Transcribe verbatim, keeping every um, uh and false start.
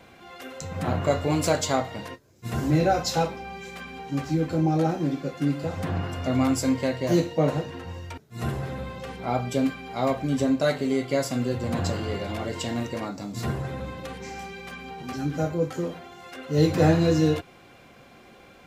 आपका कौन सा छाप है? मेरा छाप मोतियों का माला है, मेरी पत्नी का। प्रमाण संख्या क्या है? एक पर है। आप जन आप अपनी जनता के लिए क्या संदेश देना चाहिएगा हमारे चैनल के माध्यम से? जनता को तो यही कहेंगे जो